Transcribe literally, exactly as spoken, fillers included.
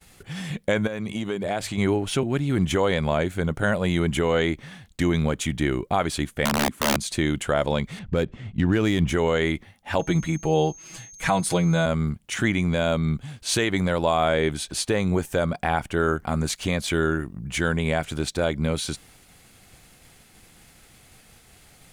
And then even asking you, well, so what do you enjoy in life? And apparently you enjoy doing what you do. Obviously family, friends too, traveling, but you really enjoy helping people, counseling them, treating them, saving their lives, staying with them after on this cancer journey after this diagnosis.